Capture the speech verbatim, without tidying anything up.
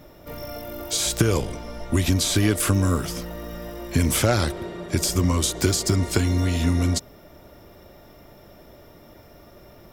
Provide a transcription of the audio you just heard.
Still, we can see it from Earth. In fact, it's the most distant thing we humans